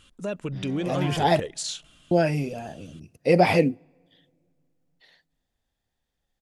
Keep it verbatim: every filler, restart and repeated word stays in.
That would do in يعني مش either عارف case. هو هي- يعني هيبقى حلو.